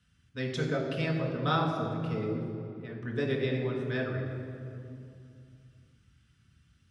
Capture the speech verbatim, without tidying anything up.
They took up camp at the mouth of the cave and prevented anyone from entering.